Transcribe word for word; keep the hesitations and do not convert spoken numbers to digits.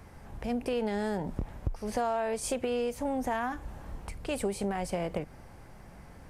뱀띠는 구설, 시비, 송사 특히 조심하셔야 될